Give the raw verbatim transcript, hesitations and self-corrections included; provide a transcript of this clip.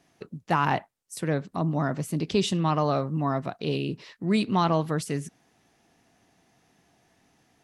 that sort of a more of a syndication model or more of a REIT model versus